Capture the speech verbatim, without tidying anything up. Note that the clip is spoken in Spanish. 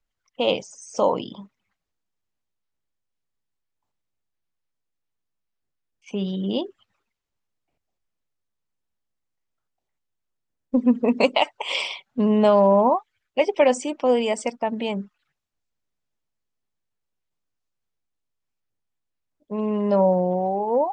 ¿Qué soy? Sí. No. Oye, pero sí podría ser también. No.